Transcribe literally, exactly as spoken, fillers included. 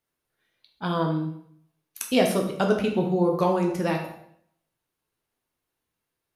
Um, yeah, so the other people who are going to that